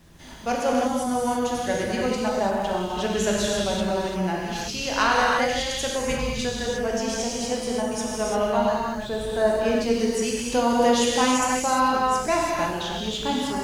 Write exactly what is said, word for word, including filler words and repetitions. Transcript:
Bardzo mocno łączy sprawiedliwość naprawczą, żeby zatrzymywać mowy nienawiści, ale też chcę powiedzieć, że te dwadzieścia tysięcy napisów zamalowanych przez te pięć edycji to też Państwa sprawka, naszych mieszkańców.